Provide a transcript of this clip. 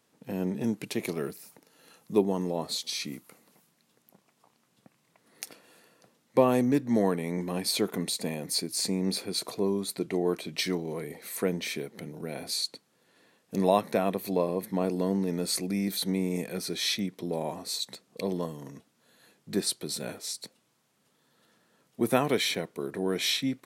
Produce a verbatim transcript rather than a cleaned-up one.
and in particular, the one lost sheep. By mid-morning, my circumstance, it seems, has closed the door to joy, friendship, and rest, and locked out of love, my loneliness leaves me as a sheep lost, alone, dispossessed. Without a shepherd or a sheep